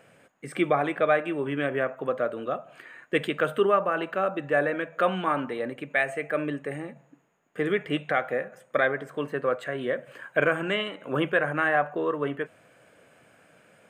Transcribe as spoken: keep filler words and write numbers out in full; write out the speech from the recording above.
इसकी बहाली कब आएगी वो भी मैं अभी आपको बता दूंगा। देखिए, कस्तूरबा बालिका विद्यालय में कम मानदेय यानी कि पैसे कम मिलते हैं, फिर भी ठीक ठाक है, प्राइवेट स्कूल से तो अच्छा ही है। रहने वहीं पे रहना है आपको और वहीं पे